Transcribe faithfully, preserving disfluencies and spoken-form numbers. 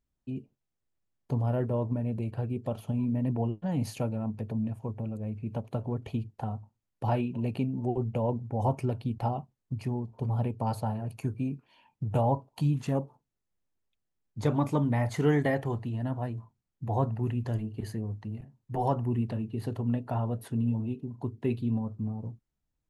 कि तुम्हारा डॉग मैंने देखा कि परसों ही मैंने बोला ना इंस्टाग्राम पे तुमने फोटो लगाई थी, तब तक वो ठीक था भाई, लेकिन वो डॉग बहुत लकी था जो तुम्हारे पास आया, क्योंकि डॉग की जब जब मतलब नेचुरल डेथ होती है ना भाई, बहुत बुरी तरीके से होती है, बहुत बुरी तरीके से। तुमने कहावत सुनी होगी कि कुत्ते की मौत मारो,